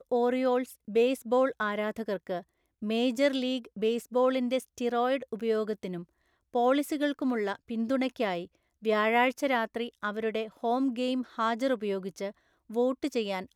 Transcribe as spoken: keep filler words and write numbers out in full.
Orioles baseball ആരാധകർക്ക് major league ബേസ്ബോളിന്റെ steroid ഉപയോഗത്തിനും പോളിസികൾക്കുമുള്ള പിന്തുണയ്ക്കായി വ്യാഴാഴ്ച രാത്രി അവരുടെ ഹോം ഗെയിം ഹാജർ ഉപയോഗിച്ച് വോട്ട് ചെയ്യാൻ